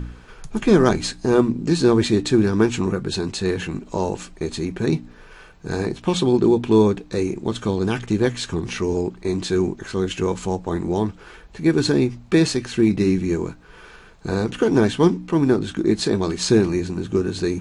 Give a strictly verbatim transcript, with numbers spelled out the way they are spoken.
Okay, right, um, this is obviously a two-dimensional representation of A T P. Uh, it's possible to upload a what's called an ActiveX control into AcceleRestore four point one to give us a basic three D viewer. Uh, it's quite a nice one, probably not as good, it's, well, it certainly isn't as good as the